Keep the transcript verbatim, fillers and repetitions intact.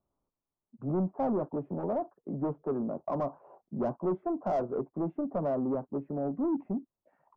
bilimsel yaklaşım olarak gösterilmez. Ama yaklaşım tarzı etkileşim temelli yaklaşım olduğu için